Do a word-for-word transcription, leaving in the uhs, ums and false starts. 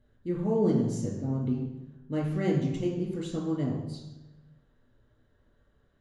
"Your Holiness," said Gondy, "my friend, you take me for someone else."